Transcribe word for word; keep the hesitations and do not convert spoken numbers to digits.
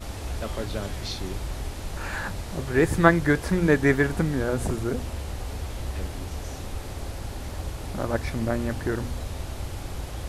Yapacağın bir şey. Abi resmen götümle devirdim ya sizi. Ha bak şimdi ben yapıyorum.